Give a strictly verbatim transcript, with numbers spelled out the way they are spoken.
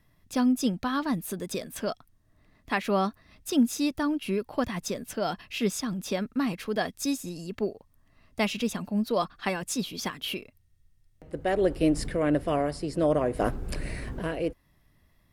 将近八万次的检测。他说，近期当局扩大检测是向前迈出的积极一步，但是这项工作还要继续下去。The battle against coronavirus is not over. Uh, it